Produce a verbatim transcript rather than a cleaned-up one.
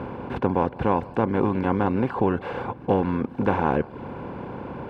utan bara att prata med unga människor om det här